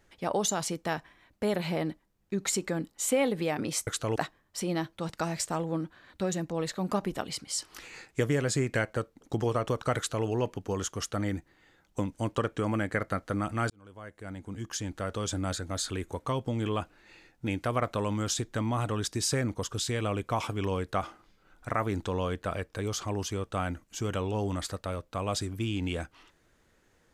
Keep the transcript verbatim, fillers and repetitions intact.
ja osa sitä perheen yksikön selviämistä siinä tuhatkahdeksansataaluvun toisen puoliskon kapitalismissa. Ja vielä siitä, että kun puhutaan tuhatkahdeksansataaluvun loppupuoliskosta, niin on, on todettu jo moneen kertaan, että naisen oli vaikea niin kuin yksin tai toisen naisen kanssa liikkua kaupungilla, niin tavaratalo myös sitten mahdollisti sen, koska siellä oli kahviloita, ravintoloita, että jos halusi jotain syödä lounasta tai ottaa lasin viiniä,